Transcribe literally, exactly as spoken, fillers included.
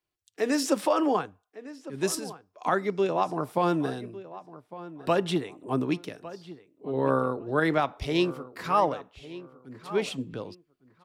And this is a fun one. And this is the this fun is one. arguably a lot more fun than a lot more fun than budgeting on the weekends, budgeting or worrying about paying for college, paying for tuition bills.